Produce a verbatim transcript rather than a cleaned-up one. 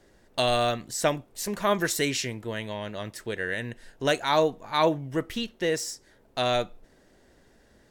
um some some conversation going on on Twitter, and like I'll I'll repeat this uh